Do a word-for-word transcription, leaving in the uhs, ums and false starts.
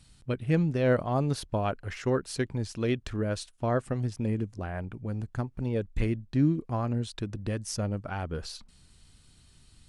But him there on the spot a short sickness laid to rest far from his native land, when the company had paid due honours to the dead son of Abas.